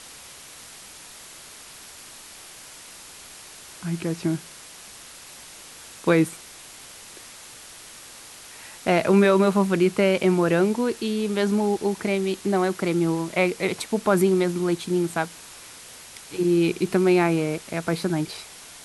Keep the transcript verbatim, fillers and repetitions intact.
Ai, que ótimo. Pois. É, o meu, meu favorito é, é morango e mesmo o creme. Não é o creme, o- é, é tipo o pozinho mesmo do leitinho, sabe? E, e também, ai, é, é apaixonante.